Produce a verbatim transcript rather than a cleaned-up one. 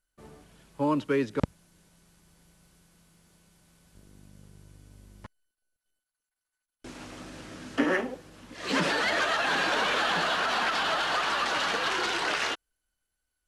Hornsby's got...